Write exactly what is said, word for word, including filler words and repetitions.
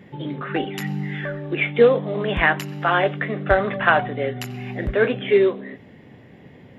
increase. We still only have five confirmed positives and thirty-two